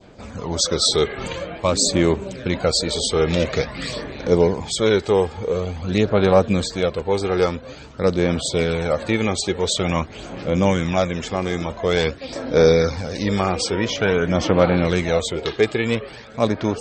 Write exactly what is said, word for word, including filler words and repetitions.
Uskrs, pasiju, prikaz Isusove muke. Evo, sve je to uh, lijepa djelatnost, ja to pozdravljam, radujem se aktivnosti, posebno uh, novim mladim članovima koje uh, ima sve više naša Varena Legija, osobito Petrinji, ali tu